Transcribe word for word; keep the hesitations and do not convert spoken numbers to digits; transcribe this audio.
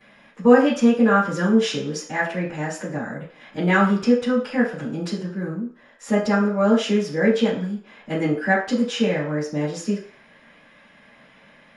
The boy had taken off his own shoes after he passed the guard, and now he tiptoed carefully into the room, set down the royal shoes very gently, and then crept to the chair where His Majesty